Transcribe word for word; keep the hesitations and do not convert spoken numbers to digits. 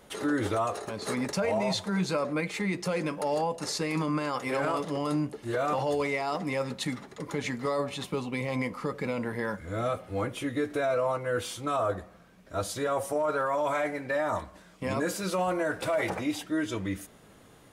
screws up. And so when you tighten all. these screws up, make sure you tighten them all at the same amount. You yeah. don't want one yeah. the whole way out and the other two, because your garbage disposal will be hanging crooked under here. Yeah, once you get that on there snug, now see how far they're all hanging down. Yep. When this is on there tight, these screws will be